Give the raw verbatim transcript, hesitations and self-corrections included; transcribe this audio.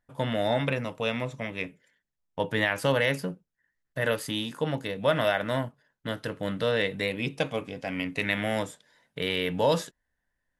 como hombres no podemos como que opinar sobre eso, pero sí como que, bueno, darnos nuestro punto de, de vista porque también tenemos eh, voz